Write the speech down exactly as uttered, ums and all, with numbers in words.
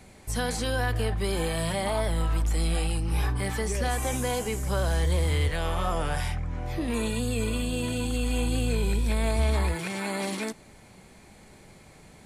Told you I could be everything. If it's yes. love, then baby, put it on me.